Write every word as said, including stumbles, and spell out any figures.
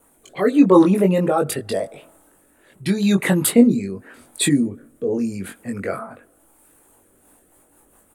Are you believing in God today? Do you continue to believe in God?